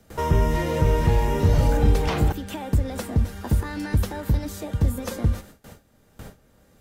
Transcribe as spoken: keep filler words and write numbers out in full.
If you care to listen, I find myself in a shit position.